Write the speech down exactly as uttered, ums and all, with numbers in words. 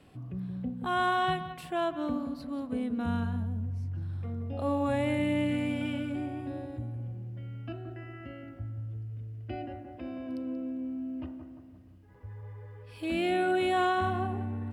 Our troubles will be miles away. Here we are